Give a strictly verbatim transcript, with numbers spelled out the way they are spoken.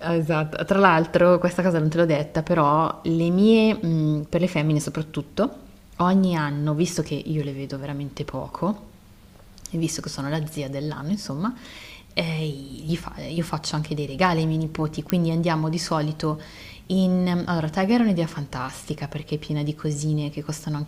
Esatto, tra l'altro questa cosa non te l'ho detta, però le mie, mh, per le femmine soprattutto, ogni anno, visto che io le vedo veramente poco, e visto che sono la zia dell'anno, insomma, eh, gli fa- io faccio anche dei regali ai miei nipoti, quindi andiamo di solito in... Allora, Tiger è un'idea fantastica perché è piena di cosine che costano anche